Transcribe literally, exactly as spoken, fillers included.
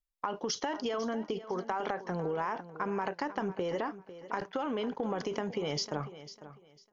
Al costat hi ha un antic portal rectangular emmarcat en pedra, actualment convertit en finestra.